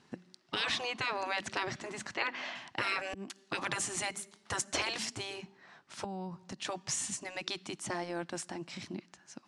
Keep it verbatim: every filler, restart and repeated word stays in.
anschneiden, wo wir jetzt, glaube ich, dann diskutieren. Ähm, aber dass es jetzt dass die Hälfte von den Jobs es nicht mehr gibt in zehn Jahren, das denke ich nicht. Also.